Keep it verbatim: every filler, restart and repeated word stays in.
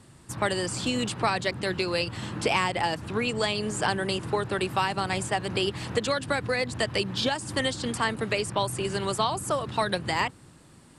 It's part of this huge project they're doing to add uh, three lanes underneath four thirty-five on I seventy. The George Brett Bridge that they just finished in time for baseball season was also a part of that.